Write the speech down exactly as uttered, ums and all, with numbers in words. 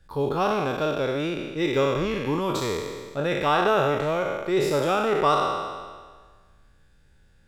ખોખાની નકલ કરવી એ ગંભીર ગુનો છે અને કાયદા હેઠળ તે સજાને પાત્ર